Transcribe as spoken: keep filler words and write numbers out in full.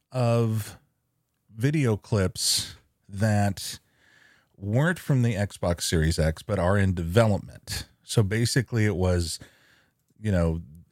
of video clips that weren't from the Xbox Series X, but are in development. So basically it was, you know,